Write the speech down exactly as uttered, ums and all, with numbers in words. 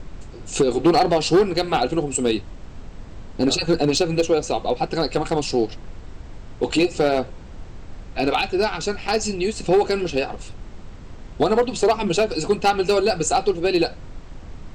في غضون اربع شهور نجمع ألفين وخمسمية. انا شايف انا شايف ان ده شويه صعب، او حتى كمان خمس شهور. اوكي، ف انا بعت ده عشان حاسس ان يوسف هو كان مش هيعرف، وانا برضو بصراحه مش عارف اذا كنت هعمل ده ولا لا، بس قعدت اقول في بالي لا